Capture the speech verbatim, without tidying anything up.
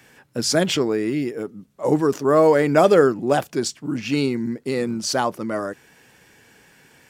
essentially uh, overthrow another leftist regime in South America.